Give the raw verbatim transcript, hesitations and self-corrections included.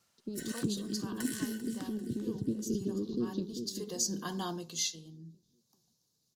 Kurz unserer Anhalt der Bemühung ist jedoch gerade nicht für dessen Annahme geschehen.